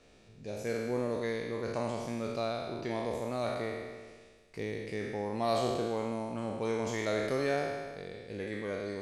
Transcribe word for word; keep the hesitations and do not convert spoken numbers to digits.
de hacer bueno lo que, lo que estamos haciendo estas últimas dos jornadas, que, que, que por mala suerte pues no, no hemos podido conseguir la victoria. Eh, el equipo, ya te digo,